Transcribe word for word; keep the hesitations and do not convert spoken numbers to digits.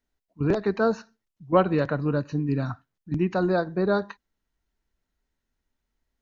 Kudeaketaz guardiak arduratzen dira, mendi taldeak berak...